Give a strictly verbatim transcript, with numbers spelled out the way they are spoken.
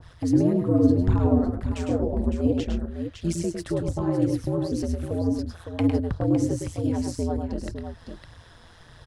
As man grows in power and control over nature, he seeks to apply these forces and forms and at places he has selected.